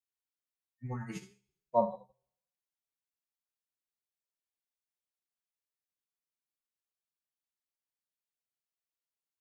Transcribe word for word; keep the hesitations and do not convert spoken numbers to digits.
معاك، اتفضل.